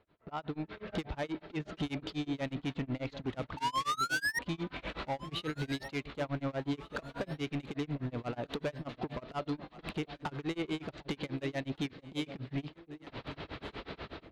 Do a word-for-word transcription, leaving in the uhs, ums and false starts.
बता दूं कि भाई इस गेम की यानी कि जो नेक्स्ट बीटा की ऑफिशियल रिलीज डेट क्या होने वाली है, कब तक देखने के लिए मिलने वाला है। तो गाइस मैं आपको बता दूं कि अगले एक हफ्ते के अंदर यानी कि एक वीक